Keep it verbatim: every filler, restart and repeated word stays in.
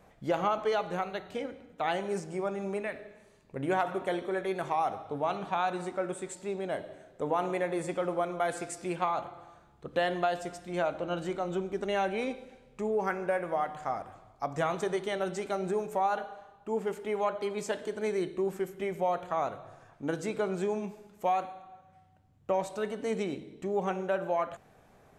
यहाँ पे आप ध्यान रखें time is given in minute but you have to calculate in हार, तो वन हार is equal to sixty minute, तो one minute is equal to one by sixty हार, तो टेन बाय सिक्सटी हार, तो एनर्जी कंज्यूम कितनी आ गई टू हंड्रेड वाट हार। अब ध्यान से देखिए energy consume for to fifty watt TV set कितनी थी टू फिफ्टी वाट हार, एनर्जी कंज्यूम फॉर टोस्टर कितनी थी टू हंड्रेड वाट।